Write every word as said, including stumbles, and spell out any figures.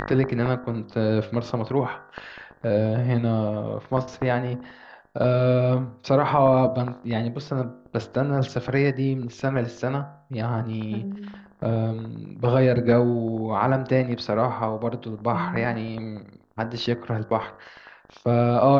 قلت لك ان انا كنت في مرسى مطروح، آه، هنا في مصر يعني. آه، بصراحة بن- يعني بص انا بستنى السفرية دي من السنة للسنة يعني. مم. آم، بغير جو، عالم تاني بصراحة، وبرضه البحر مم. يعني محدش يكره البحر. فا اه